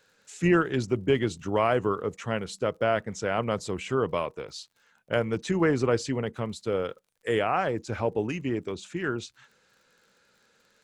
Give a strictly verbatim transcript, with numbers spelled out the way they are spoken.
fear is the biggest driver of trying to step back and say, I'm not so sure about this. And the two ways that I see when it comes to A I to help alleviate those fears,